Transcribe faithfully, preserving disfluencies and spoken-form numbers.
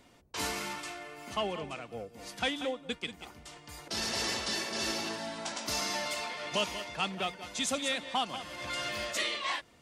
파워로 말하고 스타일로 느낀다. 멋, 감각, 지성의 하모니.